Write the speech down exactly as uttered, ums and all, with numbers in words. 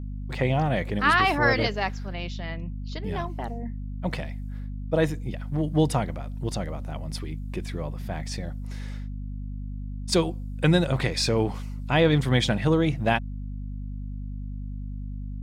chaotic. And it was I heard the... his explanation. Should have yeah. known better. Okay. But I think, yeah, we'll, we'll talk about, we'll talk about that once we get through all the facts here. So, and then, okay, so I have information on Hillary that